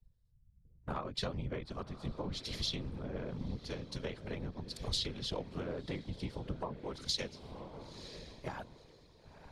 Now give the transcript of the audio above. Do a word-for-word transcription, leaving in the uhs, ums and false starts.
Nou, ik zou niet weten wat dit in positieve zin uh, moet uh, teweeg brengen. Want als Sillissen op, uh, definitief op de bank wordt gezet, ja,